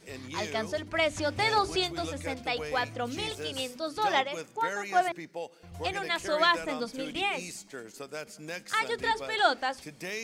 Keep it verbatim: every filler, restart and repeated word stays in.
alcanzó el precio de doscientos sesenta y cuatro mil quinientos dólares cuando fue vendido en una subasta en dos mil diez. Hay otras pelotas